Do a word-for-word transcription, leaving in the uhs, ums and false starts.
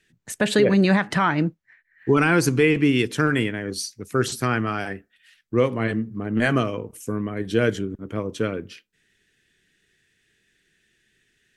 especially yeah. when you have time. When I was a baby attorney, and I was the first time I wrote my, my memo for my judge, who was an appellate judge,